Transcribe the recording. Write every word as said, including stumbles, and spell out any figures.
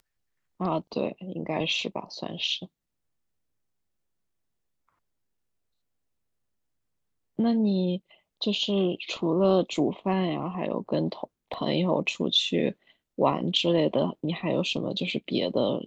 啊，对，应该是吧，算是。那你就是除了煮饭呀，还有跟同朋友出去玩之类的，你还有什么就是别的